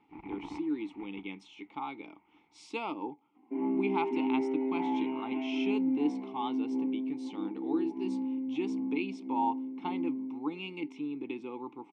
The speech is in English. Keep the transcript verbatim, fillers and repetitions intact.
their series win against Chicago. So we have to ask the question, right? Should this cause us to be concerned, or is this just baseball kind of bringing a team that is overperforming